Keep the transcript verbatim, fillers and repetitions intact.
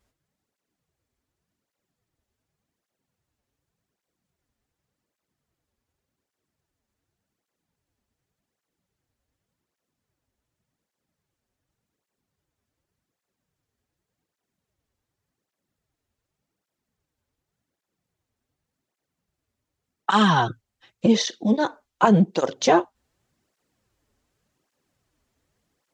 Ah, ¿es una antorcha?